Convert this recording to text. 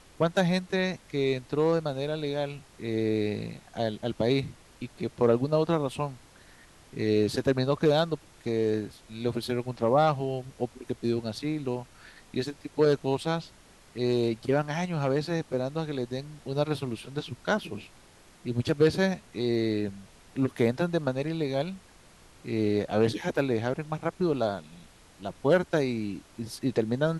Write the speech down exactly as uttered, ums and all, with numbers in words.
¿Cuánta gente que entró de manera legal eh, al, al país y que por alguna otra razón eh, se terminó quedando porque le ofrecieron un trabajo o porque pidió un asilo y ese tipo de cosas eh, llevan años a veces esperando a que les den una resolución de sus casos y muchas veces eh, los que entran de manera ilegal eh, a veces hasta les abren más rápido la, la puerta y, y- y terminan